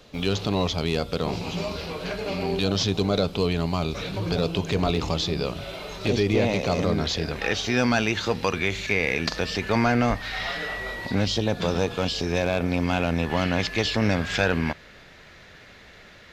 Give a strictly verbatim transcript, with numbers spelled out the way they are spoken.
Yo esto no lo sabía, pero yo no sé si tú me actúo bien o mal, pero tú qué mal hijo has sido. Yo te diría que cabrón has sido. He sido mal hijo porque es que el toxicómano no se le puede considerar ni malo ni bueno, es que es un enfermo.